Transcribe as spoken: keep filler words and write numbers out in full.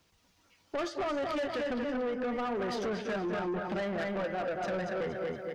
Oes modd i chi edrych yn fwy gofalus drwy'r ffilm am y dref oedd ar y teledu?